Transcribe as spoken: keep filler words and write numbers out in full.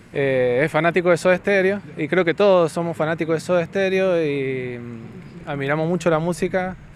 Eh, es fanático de Soda Stereo y creo que todos somos fanáticos de Soda Stereo y admiramos mucho la música.